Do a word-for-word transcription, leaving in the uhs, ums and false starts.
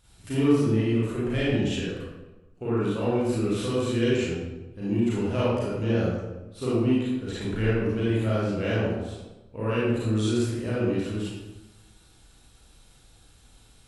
feels the need of companionship, or it is only through association and mutual help that men, so weak as compared with many kinds of animals, are able to resist the enemies which